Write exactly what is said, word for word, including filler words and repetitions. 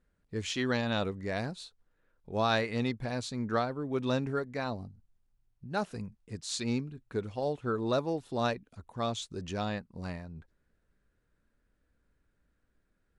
If she ran out of gas, why, any passing driver would lend her a gallon. Nothing, it seemed, could halt her level flight across the giant land.